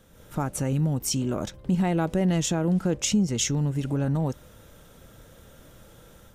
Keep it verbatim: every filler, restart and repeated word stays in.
fața emoțiilor. Mihaela Pene își aruncă cincizeci și unu virgulă nouă